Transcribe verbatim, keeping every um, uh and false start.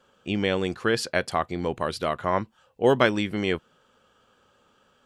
emailing Chris at talking mopars dot com, or by leaving me a